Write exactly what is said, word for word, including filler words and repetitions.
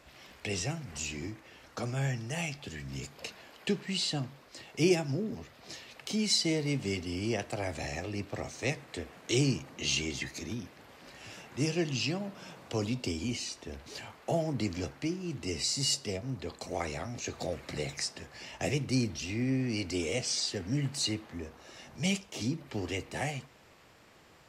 présente Dieu comme un être unique, tout-puissant et amour, qui s'est révélé à travers les prophètes et Jésus-Christ. Les religions polythéistes ont développé des systèmes de croyances complexes, avec des dieux et déesses multiples, mais qui pourraient être